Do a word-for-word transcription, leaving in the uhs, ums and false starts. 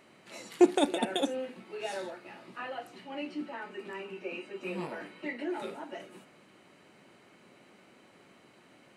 We got our food, we got our workout. I lost twenty-two pounds in ninety days with Daily Burn. You're gonna love it.